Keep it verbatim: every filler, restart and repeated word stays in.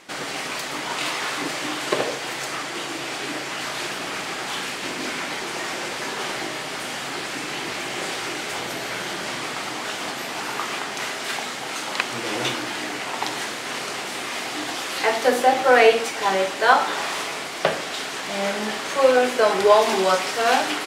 After separate character and pour some warm water.